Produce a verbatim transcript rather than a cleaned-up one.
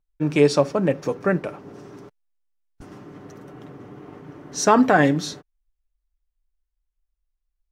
in case of a network printer. Sometimes